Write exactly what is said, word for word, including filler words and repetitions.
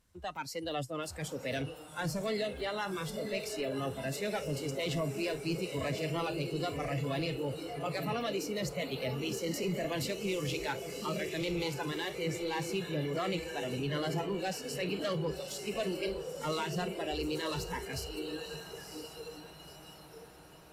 trenta per cent de les dones que superen. En segon lloc hi ha la mastopèxia, una operació que consisteix a omplir el pit i corregir-ne la caiguda per rejovenir-lo. Pel que fa a la medicina estètica, és a dir, sense intervenció quirúrgica, el tractament més demanat és l'àcid hialurònic per eliminar les arrugues, seguit del botox i per últim el làser per eliminar les taques.